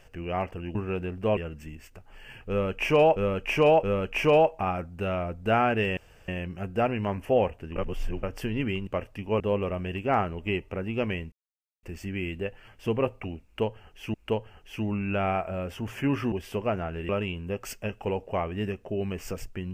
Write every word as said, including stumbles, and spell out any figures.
più che altro di curre del dollaro alzista. Uh, ciò, uh, ciò, uh, ciò ad uh, dare eh, a darmi manforte di queste operazioni di vendita, in particolare il dollaro americano, che praticamente si vede soprattutto su, sulla, uh, sul future, questo canale Index. Eccolo qua, vedete come sta spingendo